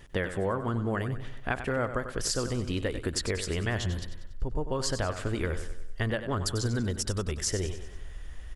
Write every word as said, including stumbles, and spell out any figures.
Therefore, one morning, after a breakfast so dainty that you could scarcely imagine it, Popopo set out for the earth, and at once was in the midst of a big city.